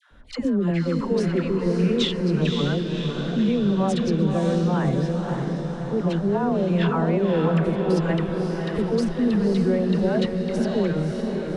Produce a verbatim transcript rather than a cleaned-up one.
It is a matter of course that relations at work, you must be very wise, which will hurry or wonderful sight to cause the rendering that disorder.